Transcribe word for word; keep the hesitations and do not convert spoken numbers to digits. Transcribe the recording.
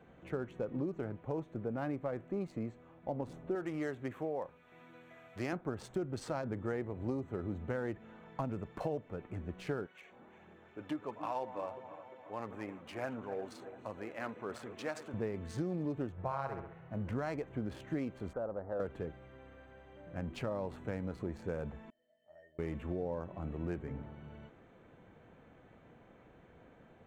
church that Luther had posted the ninety-five Theses almost thirty years before. The emperor stood beside the grave of Luther, who's buried under the pulpit in the church. The Duke of Alba, one of the generals of the emperor, suggested they exhume Luther's body and drag it through the streets as that of a heretic. And Charles famously said, "I wage war on the living."